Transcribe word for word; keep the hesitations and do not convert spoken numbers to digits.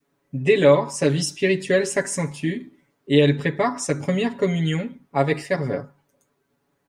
Dès lors, sa vie spirituelle s'accentue et elle prépare sa première communion avec ferveur.